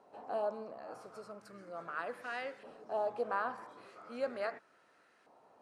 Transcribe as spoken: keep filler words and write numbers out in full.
ähm, sozusagen zum Normalfall äh, gemacht. Hier merkt